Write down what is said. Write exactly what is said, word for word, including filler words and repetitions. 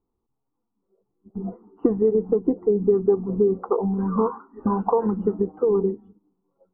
kiziritse kitigeze guheka umuntu nuko mukiziture